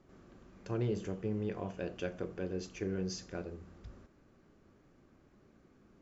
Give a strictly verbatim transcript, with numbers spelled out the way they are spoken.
Tony is dropping me off at Jacob Ballas Children's Garden